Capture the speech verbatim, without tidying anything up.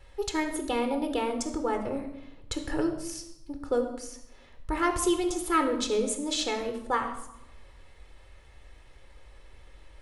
returns again and again to the weather, to coats and cloaks, perhaps even to sandwiches in the sherry flask.